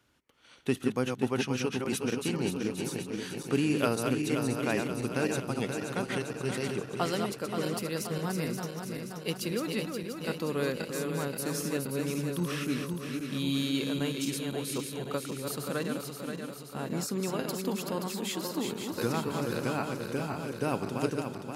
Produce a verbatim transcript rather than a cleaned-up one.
То есть, по большому счету, при смертельной, при а, смертельной казни пытаются понять, как же это произойдет. А заметь, какой интересный момент. Эти люди, которые занимаются исследованием души и найти способ, как ее сохранить, не сомневаются в том, что она существует. Да, да, да, да, вот в этом